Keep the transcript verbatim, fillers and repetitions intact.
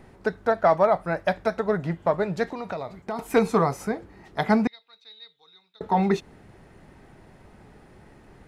প্রত্যেকটা কভার আপনারা একটা একটা করে গিফট পাবেন যে কোনো কালারে। টাচ সেন্সর আছে, এখান থেকে আপনারা চাইলে ভলিউমটা কম বেশি